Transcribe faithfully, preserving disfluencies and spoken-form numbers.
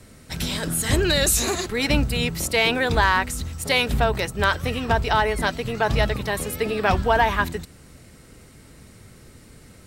I can't send this. Breathing deep, staying relaxed, staying focused, not thinking about the audience, not thinking about the other contestants, thinking about what I have to do.